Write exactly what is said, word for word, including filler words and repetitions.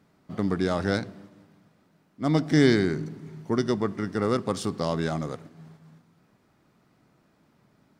காட்டும்படியாக நமக்கு கொடுக்கப்பட்டிருக்கிறவர் பரிசுத்த ஆவியானவர்.